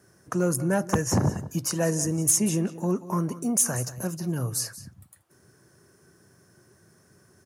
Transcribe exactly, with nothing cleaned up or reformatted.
Closed method utilizes an incision hole on the inside of the nose.